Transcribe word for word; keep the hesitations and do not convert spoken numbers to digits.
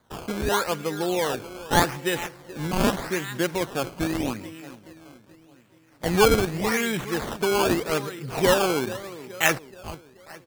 fear of the Lord as this massive biblical theme. And we're going to use this story of Job as